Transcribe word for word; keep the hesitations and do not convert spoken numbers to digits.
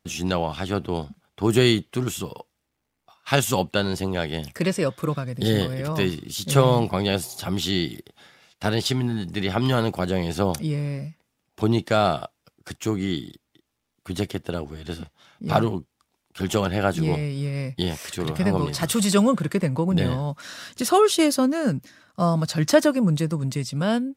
주신다고 하셔도 도저히 뚫을 수 할 수 없다는 생각에 그래서 옆으로 가게 되신 예, 거예요. 그때 시청 예. 광장에서 잠시 다른 시민들이 합류하는 과정에서 예. 보니까 그쪽이 괜찮겠더라고요. 그래서 예. 바로 결정을 해가지고 예, 예. 예, 그쪽으로 한 겁니다. 자초지종은 그렇게 된 거군요. 네. 이제 서울시에서는 어, 뭐 절차적인 문제도 문제지만